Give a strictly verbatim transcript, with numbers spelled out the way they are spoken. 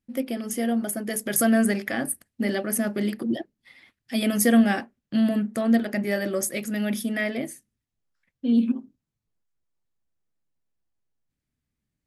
de que anunciaron bastantes personas del cast de la próxima película. Ahí anunciaron a un montón de la cantidad de los X-Men originales. Y